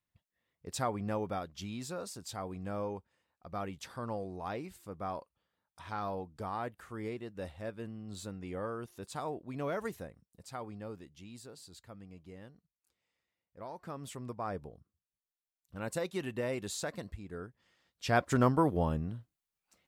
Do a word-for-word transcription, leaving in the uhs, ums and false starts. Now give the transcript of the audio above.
It's how we know about Jesus. It's how we know about eternal life, about how God created the heavens and the earth. It's how we know everything. It's how we know that Jesus is coming again. It all comes from the Bible. And I take you today to Second Peter chapter number one,